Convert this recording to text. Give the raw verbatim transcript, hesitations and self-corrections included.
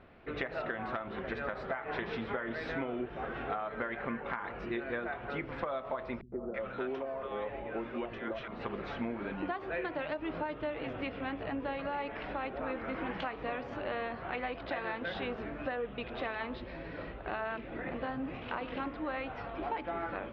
Jessica, in terms of just her stature, she's very small, uh, very compact. It, uh, do you prefer fighting people that are taller, or, or do you actually like someone that's smaller than you? It doesn't matter. Every fighter is different, and I like fight with different fighters. Uh, I like challenge. She's a very big challenge, uh, and then I can't wait to fight with her.